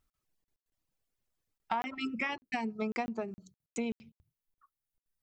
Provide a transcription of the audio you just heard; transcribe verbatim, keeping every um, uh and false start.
Ay, me encantan, me encantan. Sí.